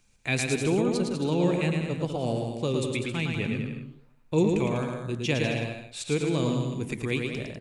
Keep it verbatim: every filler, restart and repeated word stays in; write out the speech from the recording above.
As the doors at the lower end of the hall closed behind him, Otar the Jeddak stood alone with the great dead.